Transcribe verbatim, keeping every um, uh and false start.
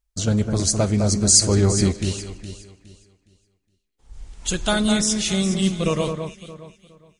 że nie pozostawi nas bez swojej opieki. Czytanie z księgi proroka.